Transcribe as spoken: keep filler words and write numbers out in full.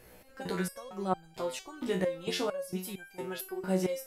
который стал главным толчком для дальнейшего развития ее фермерского хозяйства.